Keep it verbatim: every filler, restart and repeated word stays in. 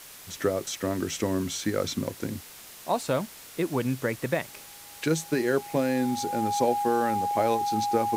Droughts, stronger storms, sea ice melting. Also, it wouldn't break the bank. Just the airplanes and the sulfur and the pilots and stuff